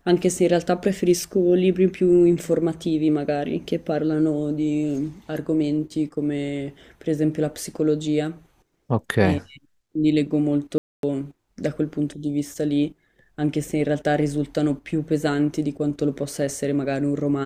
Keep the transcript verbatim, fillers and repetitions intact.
anche se in realtà preferisco libri più informativi magari, che parlano di argomenti come per esempio la psicologia Ok, e quindi leggo molto da quel punto di vista lì, anche se in realtà risultano più pesanti di quanto lo possa essere magari un romanzo